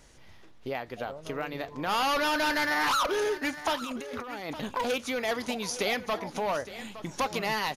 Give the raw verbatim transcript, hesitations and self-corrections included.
Yeah, good job. Keep running that. No, no, no, no, no, no! You fucking dick, Ryan! I hate you and everything you stand fucking for! You fucking ass!